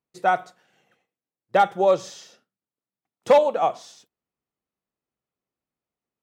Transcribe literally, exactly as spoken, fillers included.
that that was told us